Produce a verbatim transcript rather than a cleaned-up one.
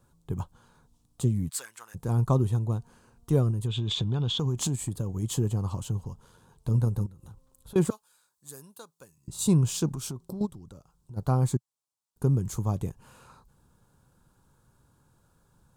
对吧？这与自然状态当然高度相关。第二个呢，就是什么样的社会秩序在维持着这样的好生活，等等等等的。所以说，人的本性是不是孤独的？那当然是根本出发点。